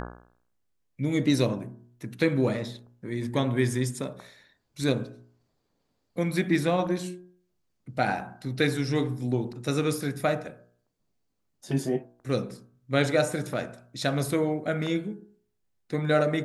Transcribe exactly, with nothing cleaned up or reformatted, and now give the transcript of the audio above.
num episódio. Tipo, tem bués. E quando vês isto, sabe? Por exemplo, um dos episódios, pá, tu tens o jogo de luta. Estás a ver o Street Fighter? Sim, sim. Pronto, vais jogar Street Fighter. E chama-se o amigo, teu melhor amigo.